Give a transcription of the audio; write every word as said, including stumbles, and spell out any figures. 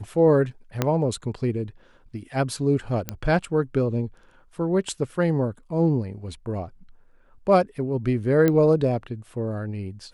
Ford have almost completed the Absolute Hut, a patchwork building for which the framework only was brought, but it will be very well adapted for our needs.